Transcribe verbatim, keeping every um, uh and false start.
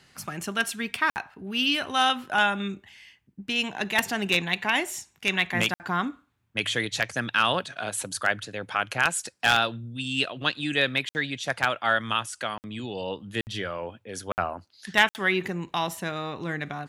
Explain. So let's recap. We love um, being a guest on the Game Night Guys, game night guys dot com. Make, make sure you check them out. Uh, subscribe to their podcast. Uh, we want you to make sure you check out our Moscow Mule video as well. That's where you can also learn about